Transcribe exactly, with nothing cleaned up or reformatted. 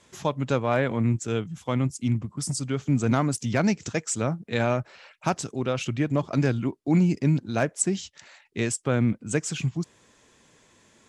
sofort mit dabei und äh, wir freuen uns, ihn begrüßen zu dürfen. Sein Name ist Yannick Drechsler. Er hat oder studiert noch an der Uni in Leipzig. Er ist beim Sächsischen Fußball